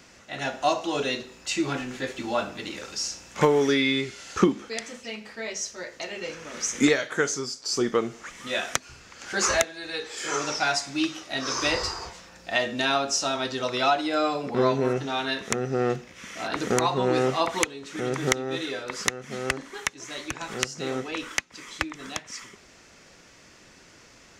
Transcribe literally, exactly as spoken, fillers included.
and have uploaded two hundred fifty-one videos. Holy poop. We have to thank Chris for editing most of it. Yeah, Chris is sleeping. Yeah. Chris edited it over the past week and a bit, and now it's time I did all the audio. We're mm-hmm. all working on it. Mm-hmm. uh, and the problem mm-hmm. with uploading two hundred fifty mm-hmm. videos mm-hmm. is that you have to stay awake to cue the next one.